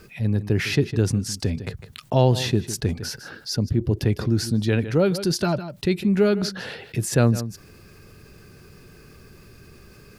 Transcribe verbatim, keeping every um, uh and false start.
and that their shit doesn't stink. All shit stinks. Some people take hallucinogenic drugs to stop taking drugs. It sounds